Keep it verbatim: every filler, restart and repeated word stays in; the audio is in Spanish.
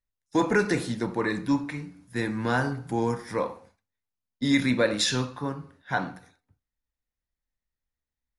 Fue protegido por el duque de Marlborough y rivalizó con Händel.